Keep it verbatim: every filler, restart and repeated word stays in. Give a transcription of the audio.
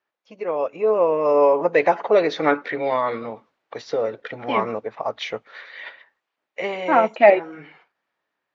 Ti dirò, io, vabbè, calcola che sono al primo anno, questo è il primo Sì. anno che faccio. E, Ah, ok. ehm,